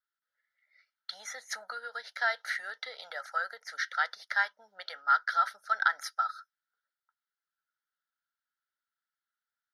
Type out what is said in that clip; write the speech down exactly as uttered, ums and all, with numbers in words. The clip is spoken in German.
Diese Zugehörigkeit führte in der Folge zu Streitigkeiten mit dem Markgrafen von Ansbach.